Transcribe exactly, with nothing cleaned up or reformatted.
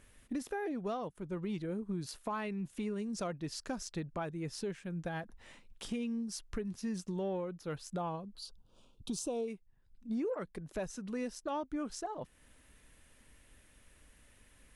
It is very well for the reader whose fine feelings are disgusted by the assertion that kings, princes, lords are snobs, to say, "You are confessedly a snob yourself."